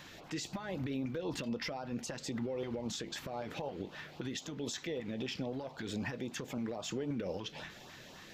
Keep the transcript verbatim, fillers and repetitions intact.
Despite being built on the tried and tested Warrior one sixty-five hull, with its double skid and additional lockers and heavy toughened glass windows,